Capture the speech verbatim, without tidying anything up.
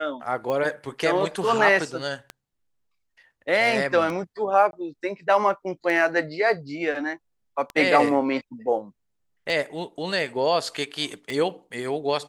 Agora, porque então, é muito rápido, nessa. né? É, é, então, mano. é muito rápido. Tem que dar uma acompanhada dia a dia, né? Pra pegar é, um momento bom. É, o, o negócio que, que eu, eu gosto